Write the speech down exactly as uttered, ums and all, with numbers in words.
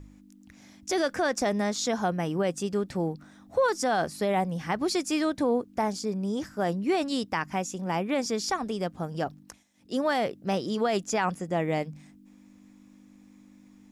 这个课程呢，适合每一位基督徒，或者虽然你还不是基督徒，但是你很愿意打开心来认识上帝的朋友，因为每一位这样子的人